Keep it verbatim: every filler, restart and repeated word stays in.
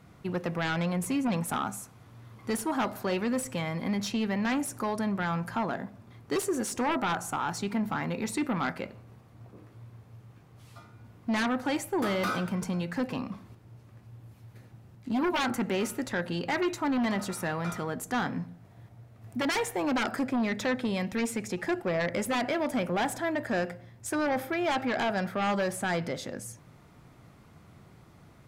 with the browning and seasoning sauce. This will help flavor the skin and achieve a nice golden brown color. This is a store-bought sauce you can find at your supermarket. Now replace the lid and continue cooking. You will want to baste the turkey every twenty minutes or so until it's done. The nice thing about cooking your turkey in three sixty cookware is that it will take less time to cook, so it will free up your oven for all those side dishes.